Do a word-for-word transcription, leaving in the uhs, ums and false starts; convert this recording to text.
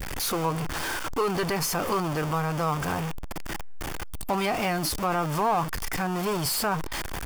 sov under dessa underbara dagar. Om jag ens bara vagt kan visa